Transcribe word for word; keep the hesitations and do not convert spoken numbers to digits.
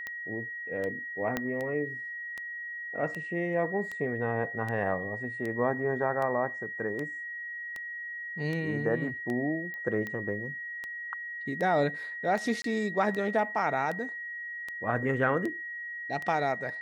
O, é, Guardiões. Eu assisti alguns filmes na, na real. Eu assisti Guardiões da Galáxia três e Hum, Deadpool três também, né? que da hora. Eu assisti Guardiões da Parada. Guardiões de onde? Da Parada.